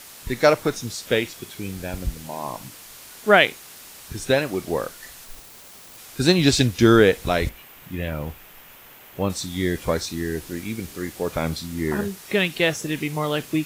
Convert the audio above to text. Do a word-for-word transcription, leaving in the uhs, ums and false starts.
They got to put some space between them and the mom. Right. Because then it would work. Because then you just endure it, like, you know, once a year, twice a year, three, even three, four times a year. I'm going to guess that it'd be more like week